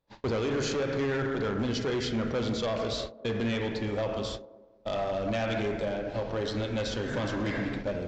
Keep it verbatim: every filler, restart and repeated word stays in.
with our leadership here, with our administration, our president's office, they've been able to help us uh, navigate that and help raise the necessary funds so we can be competitive.